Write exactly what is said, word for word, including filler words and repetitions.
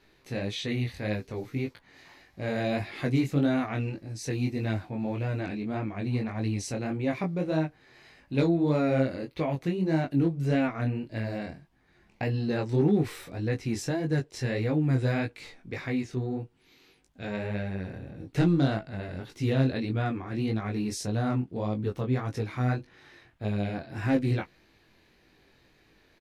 الشيخ توفيق. حديثنا عن سيدنا ومولانا الإمام علي عليه السلام. يا حبذا لو تعطينا نبذة عن الظروف التي سادت يوم ذاك بحيث تم اغتيال الإمام علي عليه السلام، وبطبيعة الحال هذه